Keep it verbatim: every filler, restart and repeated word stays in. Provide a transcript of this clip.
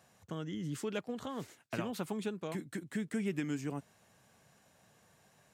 disent, il faut de la contrainte. Sinon, alors, ça ne fonctionne pas. Que, que, que, qu'il y ait des mesures